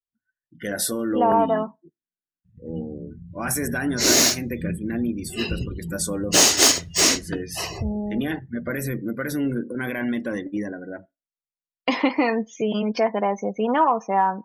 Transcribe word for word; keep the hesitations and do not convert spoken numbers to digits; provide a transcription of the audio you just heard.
y quedas solo. Claro. Y, o, o haces daño a tanta gente que al final ni disfrutas porque estás solo. Entonces, sí. Genial, me parece, me parece un, una gran meta de vida, la verdad. Sí, muchas gracias. Y no, o sea,